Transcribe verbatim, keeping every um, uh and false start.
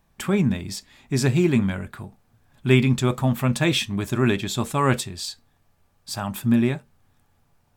Between these is a healing miracle, leading to a confrontation with the religious authorities. Sound familiar?